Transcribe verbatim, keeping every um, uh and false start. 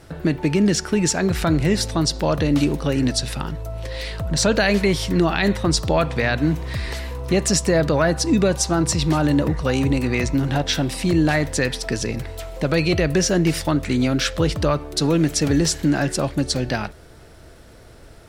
Mit Beginn des Krieges angefangen, Hilfstransporte in die Ukraine zu fahren. Und es sollte eigentlich nur ein Transport werden. Jetzt ist er bereits über zwanzig Mal in der Ukraine gewesen und hat schon viel Leid selbst gesehen. Dabei geht er bis an die Frontlinie und spricht dort sowohl mit Zivilisten als auch mit Soldaten.